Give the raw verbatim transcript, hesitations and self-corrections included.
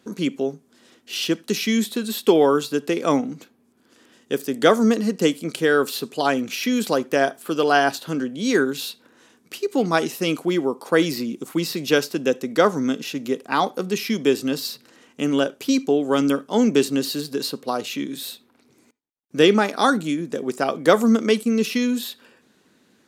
people shipped the shoes to the stores that they owned. If the government had taken care of supplying shoes like that for the last hundred years, people might think we were crazy if we suggested that the government should get out of the shoe business and let people run their own businesses that supply shoes. They might argue that without government making the shoes,